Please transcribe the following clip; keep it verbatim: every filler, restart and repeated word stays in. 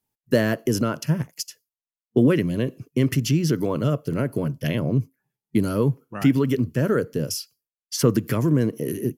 that is not taxed. Well, wait a minute. M P Gs are going up. They're not going down. You know, right. People are getting better at this. So the government, it,